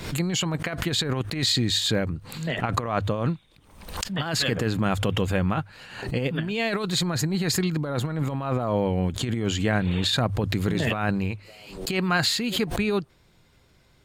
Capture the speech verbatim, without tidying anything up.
ξεκινήσω με κάποιες ερωτήσεις ναι. ακροατών. Ναι, άσχετες με αυτό το θέμα. Ε, ναι. Μία ερώτηση μας την είχε στείλει την περασμένη εβδομάδα ο κύριος Γιάννης από τη Βρισβάνη ναι. και μας είχε πει ότι